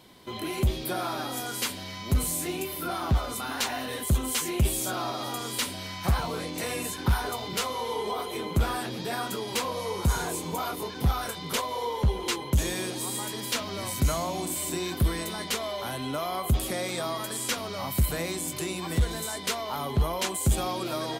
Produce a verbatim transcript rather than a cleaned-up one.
Big gods will see flaws, my attitude seesaws. How it ends, I don't know. Walking blind down the road, eyes wide for pot of gold. This is no secret, I love chaos, I face demons, I roll solo.